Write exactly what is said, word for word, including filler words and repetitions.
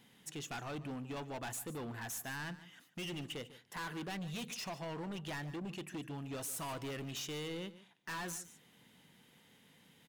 کشورهای دنیا وابسته به اون هستن، میدونیم که تقریبا یک چهارم گندمی که توی دنیا صادر میشه از